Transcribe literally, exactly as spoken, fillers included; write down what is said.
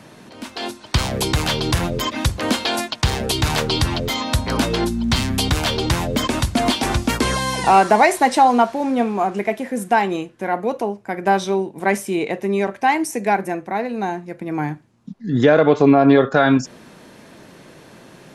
Давай сначала напомним, для каких изданий ты работал, когда жил в России. Это Нью-Йорк Таймс и Гардиан, правильно я понимаю? Я работал на Нью-Йорк Таймс.